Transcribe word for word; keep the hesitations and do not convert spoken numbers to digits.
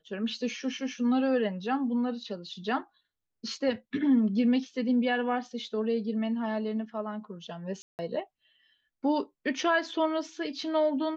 atıyorum işte şu şu şunları öğreneceğim, bunları çalışacağım. İşte girmek istediğim bir yer varsa işte oraya girmenin hayallerini falan kuracağım vesaire. Bu üç ay sonrası için olduğunda